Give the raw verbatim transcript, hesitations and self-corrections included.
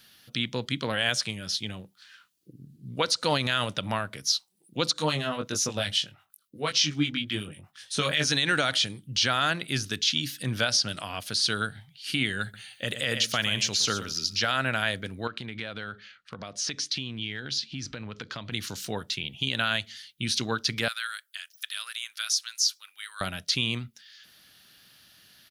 People, people are asking us, you know, what's going on with the markets? What's going on with this election? What should we be doing? So as an introduction, John is the Chief Investment Officer here at Edge, Edge Financial, Financial Services. Services. John and I have been working together for about sixteen years. He's been with the company for fourteen. He and I used to work together at Fidelity Investments when we were on a team.